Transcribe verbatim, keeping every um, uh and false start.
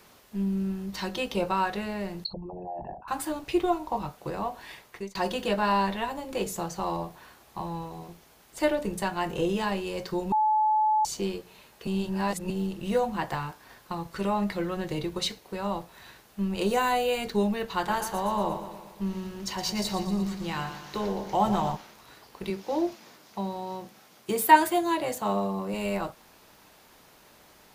음, 자기 개발은 정말 항상 필요한 것 같고요. 그 자기 개발을 하는 데 있어서 어, 새로 등장한 에이아이의 도움을 없이 굉장히 유용하다. 어, 그런 결론을 내리고 싶고요. 음, 에이아이의 도움을 받아서 음, 자신의 전문 분야, 또 언어, 그리고 어, 일상생활에서의